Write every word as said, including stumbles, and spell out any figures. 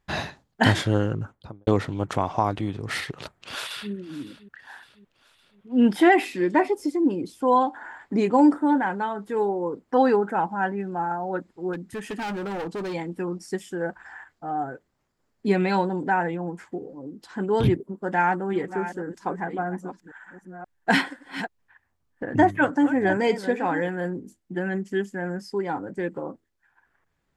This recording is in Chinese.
但是呢，它没有什么转化率就是了。嗯。嗯，确实，但是其实你说理工科难道就都有转化率吗？我我就时常觉得我做的研究其实，呃，也没有那么大的用处。很多理工科大家都也就是草台班子。对，但是嗯，但是人类缺少人文人文知识、人文素养的这个